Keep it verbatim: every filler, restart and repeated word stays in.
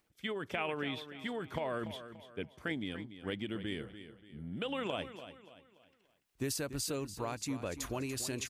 Fewer calories, fewer carbs than premium regular beer. Miller Lite. This episode brought to you by twentieth Century